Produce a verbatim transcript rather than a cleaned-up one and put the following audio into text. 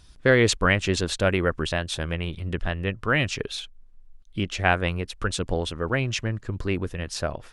Various branches of study represent so many independent branches, each having its principles of arrangement complete within itself.